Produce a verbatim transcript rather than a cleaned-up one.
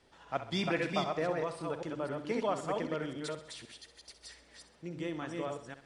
A Bíblia de papel, eu gosto daquele barulho. Quem gosta daquele barulhinho? Ninguém mais gosta.